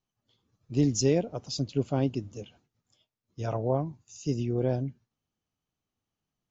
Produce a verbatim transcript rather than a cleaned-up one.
Di Lezzayer, aṭas n tlufa i yedder, yeṛwa tid yuran.